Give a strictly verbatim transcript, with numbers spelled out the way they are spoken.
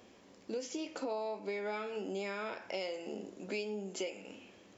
Lucy Koh Vikram Nair and Green Zeng